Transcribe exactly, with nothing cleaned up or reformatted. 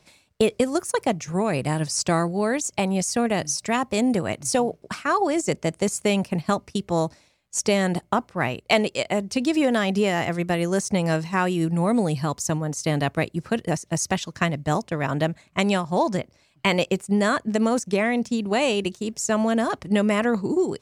It, it looks like a droid out of Star Wars, and you sort of strap into it. So how is it that this thing can help people stand upright? And uh, to give you an idea, everybody listening, of how you normally help someone stand upright, you put a, a special kind of belt around them, and you hold it. And it's not the most guaranteed way to keep someone up, no matter who